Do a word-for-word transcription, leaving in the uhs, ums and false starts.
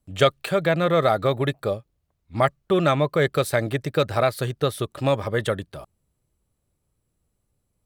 ଯକ୍ଷଗାନର ରାଗଗୁଡ଼ିକ ମାଟ୍ଟୁ ନାମକ ଏକ ସାଙ୍ଗୀତିକ ଧାରା ସହିତ ସୂକ୍ଷ୍ମ ଭାବେ ଜଡ଼ିତ ।